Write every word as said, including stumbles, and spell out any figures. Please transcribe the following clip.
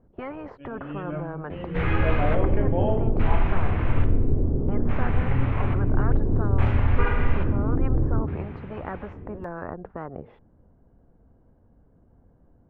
Here he stood for a moment, looking into the sun, then suddenly, and without a sound, he hurled himself into the abyss below and vanished.